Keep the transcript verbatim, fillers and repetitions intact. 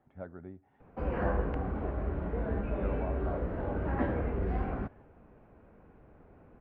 integrity.